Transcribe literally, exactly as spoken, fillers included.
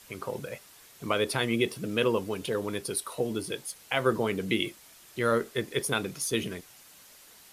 in cold day. And by the time you get to the middle of winter, when it's as cold as it's ever going to be, you're it, it's not a decision.